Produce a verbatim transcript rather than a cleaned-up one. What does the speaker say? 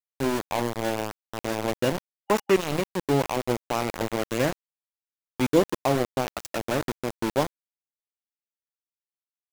to our, our then first thing we need to do our file over there. We go to our file as array because we want